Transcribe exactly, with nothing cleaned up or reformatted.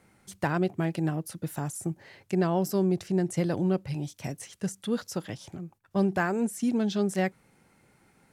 sich damit mal genau zu befassen. Genauso mit finanzieller Unabhängigkeit, sich das durchzurechnen. Und dann sieht man schon sehr